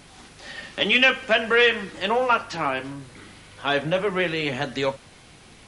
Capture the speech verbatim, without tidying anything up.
And you know, Penbury, in all that time, I've never really had the opportunity